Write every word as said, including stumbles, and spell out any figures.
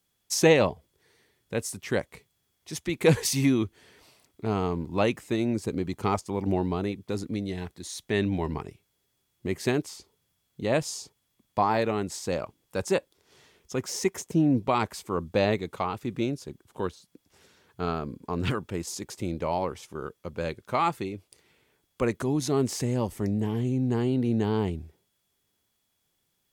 Sale. That's the trick. Just because you um, like things that maybe cost a little more money doesn't mean you have to spend more money. Make sense? Yes? Buy it on sale. That's it. It's like sixteen bucks for a bag of coffee beans. Of course, um, I'll never pay sixteen dollars for a bag of coffee, but it goes on sale for nine ninety-nine.